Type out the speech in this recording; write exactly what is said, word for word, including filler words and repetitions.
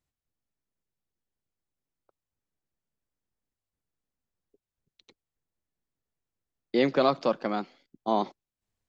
يمكن اكتر كمان. اه.